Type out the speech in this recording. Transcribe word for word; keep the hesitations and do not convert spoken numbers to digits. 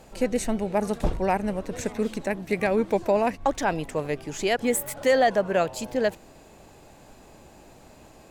Kiedyś on był bardzo popularny, bo te przepiórki tak biegały po polach. Oczami człowiek już je. Jest tyle dobroci, tyle